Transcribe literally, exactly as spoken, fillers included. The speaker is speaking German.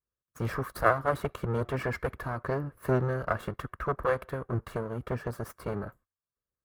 Sie schuf zahlreiche kinetische Spektakel, Filme, Architekturprojekte und theoretische Systeme.